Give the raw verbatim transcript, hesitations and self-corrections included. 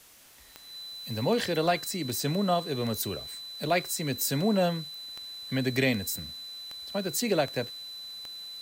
In der Moicher er leikt sie bei Simunav über Matzurav. Er leikt sie mit Simunem und mit den Grenitzen. Das meint der Ziegel leikt